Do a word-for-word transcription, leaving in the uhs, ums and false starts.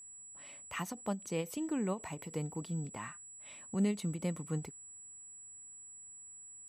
다섯 번째 싱글로 발표된 곡입니다. 오늘 준비된 부분 듣고